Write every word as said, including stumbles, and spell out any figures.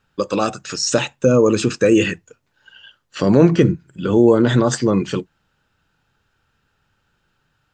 لا طلعت اتفسحت ولا شفت اي حته. فممكن اللي هو نحن اصلا في